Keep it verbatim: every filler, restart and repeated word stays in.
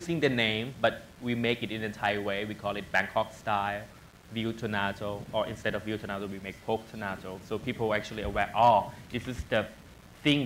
using the name, but we make it in a Thai way. We call it Bangkok style veal tonato, or instead of veal tonato, we make pork tonato. So people are actually aware, oh, this is the thing